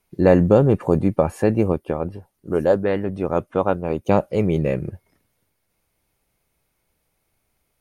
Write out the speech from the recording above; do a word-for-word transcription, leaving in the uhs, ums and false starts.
L'album est produit par Sony Records, le label du rappeur américain Eminem.